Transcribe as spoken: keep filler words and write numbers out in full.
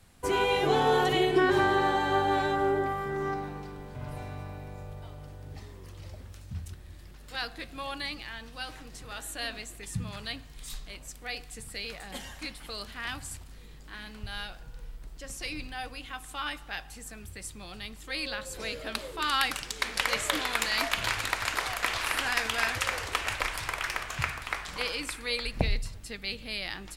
Well, good morning and welcome to our service this morning. It's great to see a good full house. And uh, just so you know, we have five baptisms this morning, three last week and five this morning. So uh, it is really good to be here and to